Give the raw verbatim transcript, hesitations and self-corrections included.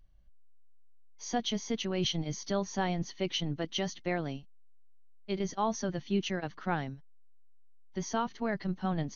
Such a situation is still science fiction, but just barely. It is also the future of crime. The software components